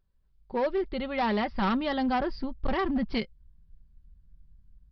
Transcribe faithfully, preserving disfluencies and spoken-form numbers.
கோவில் திருவிழால சாமி அலங்காரம் சூப்பரா இருந்துச்சு.